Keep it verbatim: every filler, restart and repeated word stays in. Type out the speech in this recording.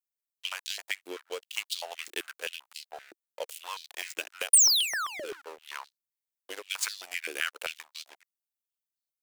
I think what, what keeps all of us independent people afloat is that network. We don't necessarily need an advertising button.